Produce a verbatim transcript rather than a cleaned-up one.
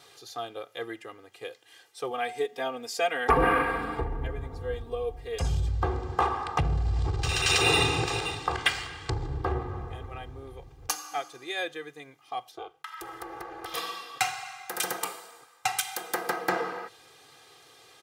It's assigned to every drum in the kit. So when I hit down in the center, everything's very low pitched. And when I move out to the edge, everything hops up.